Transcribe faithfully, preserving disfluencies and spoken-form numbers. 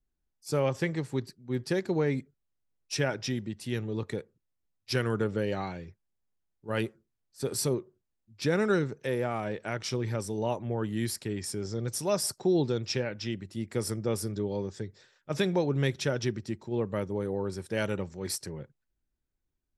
So I think if we we take away Chat G P T and we look at generative A I, right? So so generative A I actually has a lot more use cases, and it's less cool than Chat G P T because it doesn't do all the things. I think what would make Chat G P T cooler, by the way, or is if they added a voice to it.